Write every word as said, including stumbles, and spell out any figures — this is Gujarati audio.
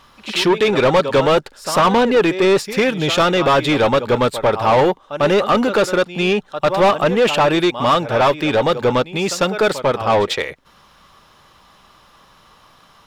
શૂટિંગ રમતગમત સામાન્ય રીતે સ્થિર નિશાનેબાજી રમતગમત સ્પર્ધાઓ અને અંગ કસરતની અથવા અન્ય શારીરિક માંગ ધરાવતી રમતગમતની સંકર સ્પર્ધાઓ છે.